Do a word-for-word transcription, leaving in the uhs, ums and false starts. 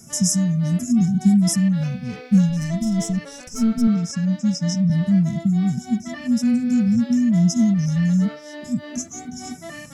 其实也蛮多聊天的时候有有聊到说，看病的时候就其实能够每天问，看病的时候就可以聊天往下聊啊。